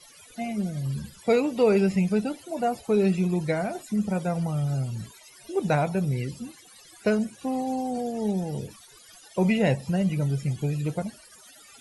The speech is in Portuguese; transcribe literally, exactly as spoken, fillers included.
É, foi os dois, assim, foi tanto mudar as coisas de lugar, assim, pra dar uma mudada mesmo, tanto objetos, né, digamos assim, coisas de decorar.